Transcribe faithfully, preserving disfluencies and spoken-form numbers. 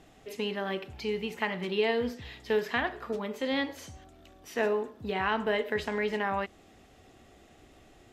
me to like do these kind of videos, so it was kind of a coincidence. So yeah, but for some reason I always